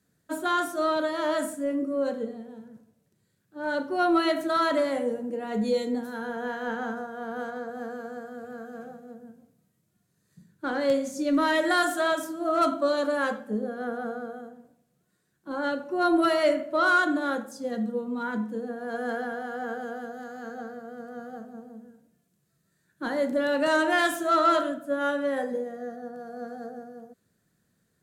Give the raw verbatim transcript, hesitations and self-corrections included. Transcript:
S-a soră singură, acum e floare în grădină. Hai și mai lasă supărată, acum e pana ce brumată. Hai, draga mea, sorța mele,